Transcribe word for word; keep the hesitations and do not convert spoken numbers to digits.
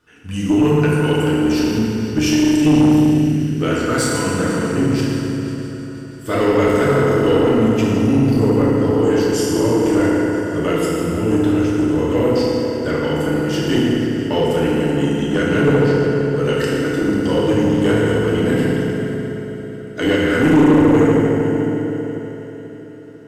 بیگمان از آفرینشون به شکلی و از بس آن دفع نمی‌شد. فراورتر از خداوندی که موند را بر پاهایش استوار کرد و بر ستون‌های تنش متعادل شد، در آفرینش وی آفریننده دیگر نداشت و در خدمت او قادر دیگر یاوری نکرد. اگر همین را